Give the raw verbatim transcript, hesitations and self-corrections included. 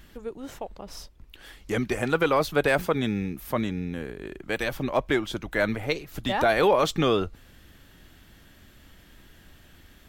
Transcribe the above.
du vil udfordres? Jamen, det handler vel også, hvad det er for en, for en, øh, hvad det er for en oplevelse, du gerne vil have. Fordi ja. der er jo også noget...